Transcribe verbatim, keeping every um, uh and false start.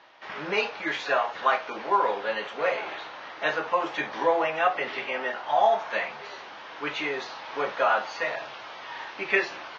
Make yourself like the world and its ways, as opposed to growing up into him in all things, which is what God said. Because